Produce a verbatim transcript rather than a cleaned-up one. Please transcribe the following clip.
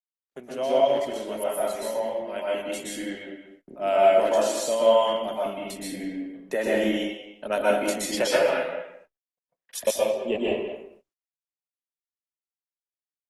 Punjab, which is where that's from. I've been to uh, Rajasthan, I've been to Delhi, and I've been to Chennai. So, yeah.